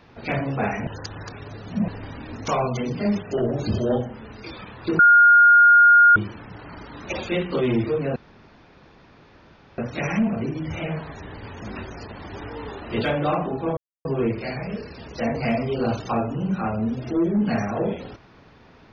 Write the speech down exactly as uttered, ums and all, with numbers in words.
căn bản. Còn những cái phụ thuộc chúng cái tùy của nhân là cái mà đi theo, thì trong đó cũng có mười cái, chẳng hạn như là phẫn hận, phú não,